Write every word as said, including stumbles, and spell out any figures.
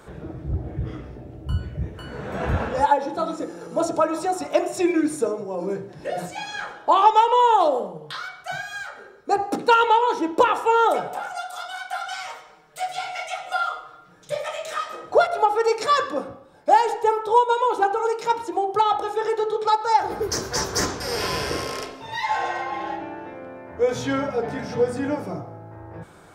Ah, je t'en dis, moi c'est pas Lucien, c'est M C Luce, hein, moi, ouais. Lucien! Oh, maman! Attends! Mais putain, maman, j'ai pas faim! Tu parles autrement, ta mère! Tu viens de me dire non! Je t'ai fait des crêpes! Quoi, tu m'as fait des crêpes? Eh, hey, je t'aime trop, maman, j'adore les crêpes, c'est mon plat préféré de toute la terre! Monsieur a-t-il choisi le vin?